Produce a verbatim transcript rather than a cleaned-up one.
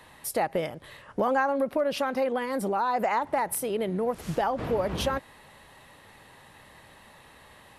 step in. Long Island reporter Shantae Lands live at that scene in North Bellport. Shantae